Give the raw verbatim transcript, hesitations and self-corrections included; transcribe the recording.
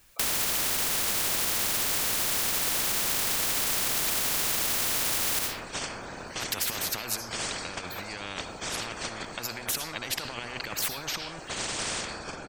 Das war total Sinn. Wir hatten, also den Song Ein echter wahrer Held gab es vorher schon.